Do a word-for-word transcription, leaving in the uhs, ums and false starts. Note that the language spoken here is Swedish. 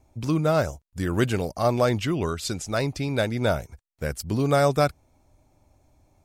Blue Nile, the original online jeweler since nineteen ninety-nine. That's Blue Nile dot com.